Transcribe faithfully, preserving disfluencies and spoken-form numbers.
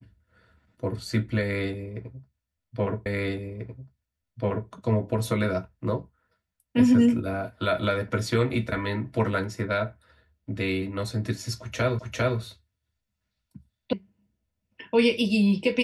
por simple, por, eh, por, como por soledad, ¿no? Esa es Ujú. la, la, la depresión y también por la ansiedad de no sentirse escuchado, escuchados. Oye, ¿y qué